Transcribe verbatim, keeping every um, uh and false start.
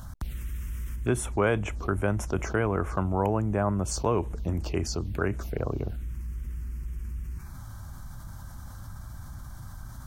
This wedge prevents the trailer from rolling down the slope in case of brake failure.